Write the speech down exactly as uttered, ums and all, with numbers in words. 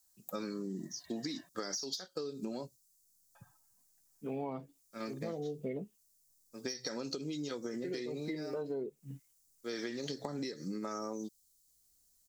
um, thú vị và sâu sắc hơn, đúng không? Đúng rồi. Okay. Đúng là như thế đó. Ok, cảm ơn Tuấn Huy nhiều về những cái về về những cái quan điểm mà